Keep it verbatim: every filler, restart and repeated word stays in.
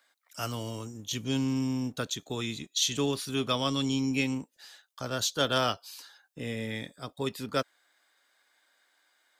あの、自分たちこういう指導する側の人間からしたら、えーあ、こいつが